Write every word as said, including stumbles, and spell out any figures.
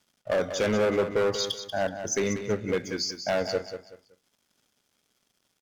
Uh, General Lacoste had the same privileges as a